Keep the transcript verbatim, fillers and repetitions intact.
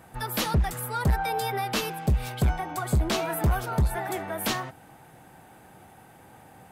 То все так сложно, ты ненавидишь. Жить так больше невозможно, закрыть глаза.